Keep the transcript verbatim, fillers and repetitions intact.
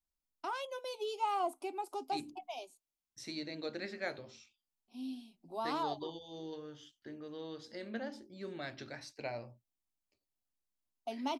¡Ay, no me digas! ¿Qué mascotas Sí, tienes? sí, tengo tres gatos. Tengo ¡Guau! dos, tengo dos hembras y un macho castrado. El